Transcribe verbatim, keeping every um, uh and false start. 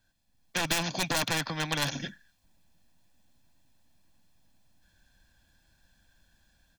Eu devo comprar pra ir com a minha mulher.